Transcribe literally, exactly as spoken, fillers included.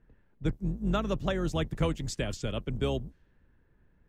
The, none of the players like the coaching staff setup, and Bill